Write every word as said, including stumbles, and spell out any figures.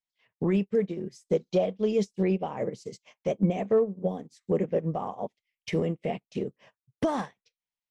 reproduce the deadliest three viruses that never once would have evolved to infect you. But